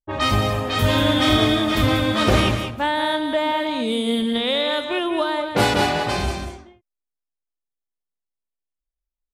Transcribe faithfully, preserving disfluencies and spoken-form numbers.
Find Daddy in every way.